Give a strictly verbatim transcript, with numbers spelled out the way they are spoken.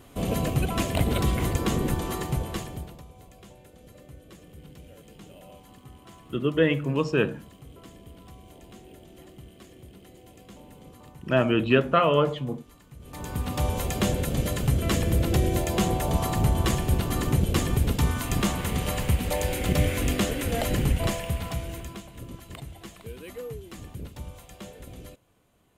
Tudo bem com você? Ah, meu dia tá ótimo.